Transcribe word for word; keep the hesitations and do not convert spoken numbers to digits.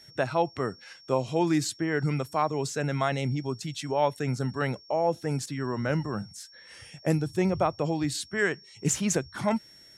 The Helper, the Holy Spirit, whom the Father will send in my name, he will teach you all things and bring all things to your remembrance. And the thing about the Holy Spirit is he's a comforter.